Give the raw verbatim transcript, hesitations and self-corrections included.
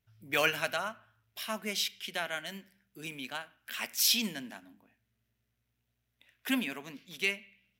멸하다, 파괴시키다라는 의미가 같이 있는다는 거예요. 그럼 여러분, 이게